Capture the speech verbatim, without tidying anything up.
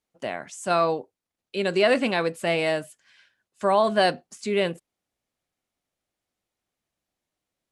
there. So, you know, the other thing I would say is for all the students